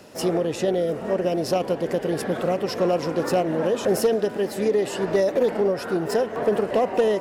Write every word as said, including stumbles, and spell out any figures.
Mureșene organizată de către Inspectoratul Școlar Județean Mureș, în semn de prețuire și de recunoștință pentru toate